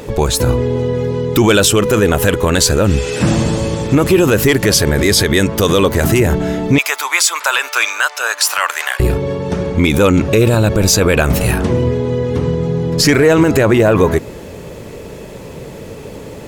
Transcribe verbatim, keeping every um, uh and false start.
Puesto. Tuve la suerte de nacer con ese don. No quiero decir que se me diese bien todo lo que hacía, ni que tuviese un talento innato extraordinario. Mi don era la perseverancia. Si realmente había algo que